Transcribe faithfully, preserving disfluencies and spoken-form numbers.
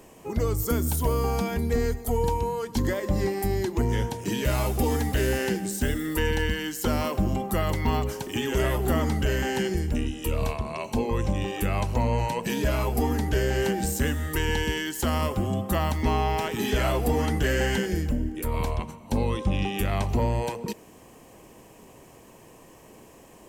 unozaswa neko chikayewe yaunde sembesa hukama yaunde yaho yaho yaunde sembesa hukama yaunde yaho yaho